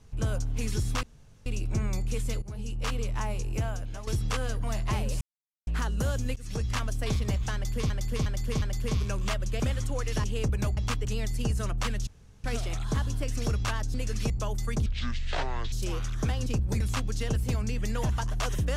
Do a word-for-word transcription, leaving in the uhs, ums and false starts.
Look, he's a sweetie, mmm, kiss it when he eat it, ayy, yeah, know it's good when, ayy. I love niggas with conversation that find a clip, find a clip, find a clip, find a clip with no navigate. Mandatory that I head, but no, I get the guarantees on a penetration. I be texting with a botch, nigga get both freaky shit. Main chick, we super jealous, he don't even know about the other fella.